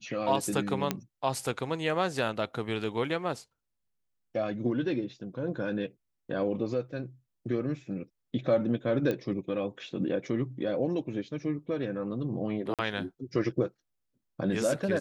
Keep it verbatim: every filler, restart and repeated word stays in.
İşaret Az takımın edilmeli. az takımın yemez yani, dakika birde gol yemez. Ya golü de geçtim kanka, hani ya orada zaten görmüşsünüz. Icardi Micardi de çocukları alkışladı. Ya çocuk ya on dokuz yaşında çocuklar, yani anladın mı? on yedi on sekiz Aynen. yaşında çocuklar. Hani Yazık zaten